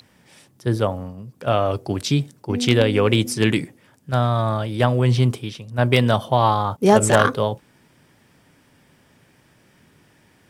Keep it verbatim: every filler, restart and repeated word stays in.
这种呃古迹古迹的游历之旅。嗯、那一样温馨提醒，那边的话比较多。